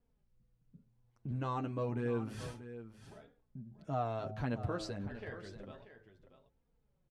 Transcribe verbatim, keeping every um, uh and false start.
non-emotive, non-emotive uh, kind of person. Her character is developed.